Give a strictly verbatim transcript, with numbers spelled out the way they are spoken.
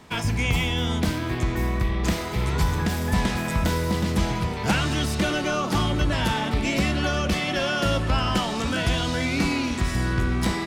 Again. I'm just gonna go home tonight and get loaded up on the memories